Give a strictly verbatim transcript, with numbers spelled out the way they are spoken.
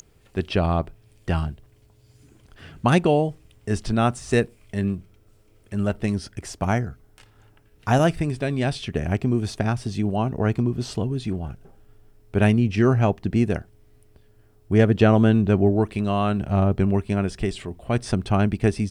the job done. My goal is to not sit and and let things expire. I like things done yesterday. I can move as fast as you want, or I can move as slow as you want. But I need your help to be there. We have a gentleman that we're working on, uh, been working on his case for quite some time because he's